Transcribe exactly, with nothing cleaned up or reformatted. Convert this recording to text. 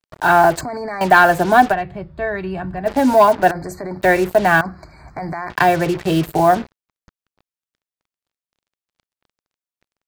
uh, twenty-nine dollars a month, but I paid thirty dollars. I'm going to pay more, but I'm just putting thirty dollars for now. And that I already paid for.